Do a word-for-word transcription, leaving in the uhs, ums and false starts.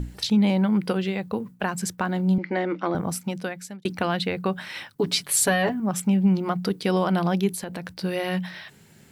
Nejenom to, že jako práce s pánevním dnem, ale vlastně to, jak jsem říkala, že jako učit se vlastně vnímat to tělo a naladit se, tak to je